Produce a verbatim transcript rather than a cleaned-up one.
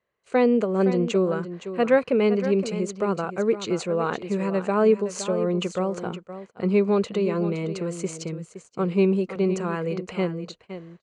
Friend, the London jeweller, had recommended him to his brother, a rich Israelite who had a valuable store in Gibraltar, and who wanted a young man to assist him, on whom he could entirely depend.